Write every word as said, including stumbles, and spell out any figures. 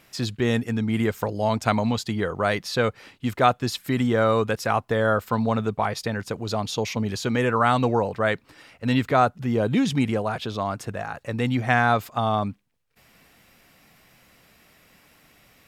This has been in the media for a long time, almost a year, right? So you've got this video that's out there from one of the bystanders that was on social media. So it made it around the world, right? And then you've got the uh, news media latches on to that. And then you have... Um,